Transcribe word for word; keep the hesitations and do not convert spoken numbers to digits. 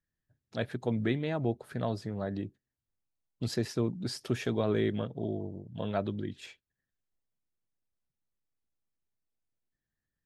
Aí ficou bem meia boca o finalzinho lá ali. Não sei se tu, se tu chegou a ler ma- o mangá do Bleach.